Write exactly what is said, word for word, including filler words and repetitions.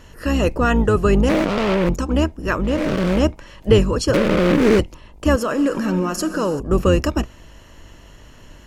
khai hải quan đối với nếp, thóc nếp, gạo nếp, nếp để hỗ trợ người Việt theo dõi lượng hàng hóa xuất khẩu đối với các mặt